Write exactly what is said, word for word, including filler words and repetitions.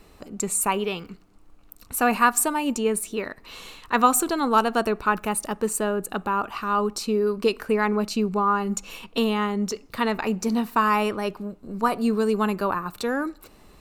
deciding. So I have some ideas here. I've also done a lot of other podcast episodes about how to get clear on what you want and kind of identify like what you really want to go after.